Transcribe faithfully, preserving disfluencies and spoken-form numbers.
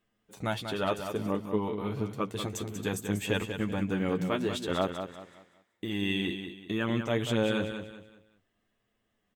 piętnaście lat w tym roku, w dwa tysiące dwudziestym w sierpniu będę miał dwadzieścia lat. I ja mam tak, że